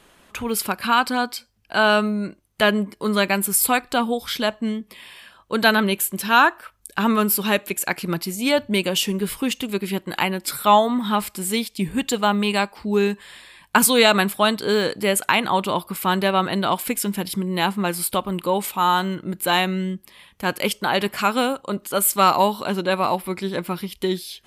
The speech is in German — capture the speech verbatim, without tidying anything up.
todesverkatert, ähm, dann unser ganzes Zeug da hochschleppen und dann am nächsten Tag haben wir uns so halbwegs akklimatisiert, mega schön gefrühstückt, wirklich, wir hatten eine traumhafte Sicht, die Hütte war mega cool. Ach so, ja, mein Freund, äh, der ist ein Auto auch gefahren, der war am Ende auch fix und fertig mit den Nerven, weil so Stop-and-Go-Fahren mit seinem, der hat echt eine alte Karre und das war auch, also der war auch wirklich einfach richtig